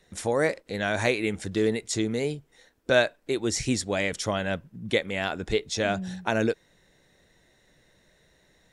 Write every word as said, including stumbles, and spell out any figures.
for it. You know, hated him for doing it to me, but it was his way of trying to get me out of the picture. Mm. And I looked